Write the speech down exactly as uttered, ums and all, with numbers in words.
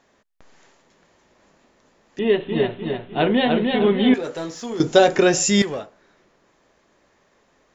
Песня, Песня. Армяне всего мира танцуют так красиво.